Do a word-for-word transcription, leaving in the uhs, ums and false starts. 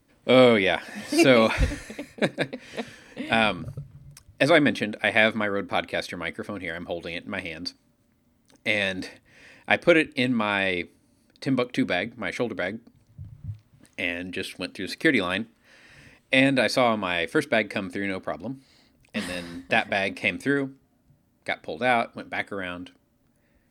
Oh, yeah. So, um, as I mentioned, I have my Rode Podcaster microphone here. I'm holding it in my hands. And I put it in my Timbuktu bag, my shoulder bag, and just went through the security line. And I saw my first bag come through, no problem. And then that bag came through, got pulled out, went back around,